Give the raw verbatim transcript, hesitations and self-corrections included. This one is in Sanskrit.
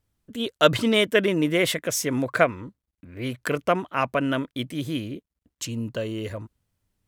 इति अभिनेतरिनिदेशकस्य मुखं विकृतम् आपन्नम् इति हि चिन्तयेऽहम्।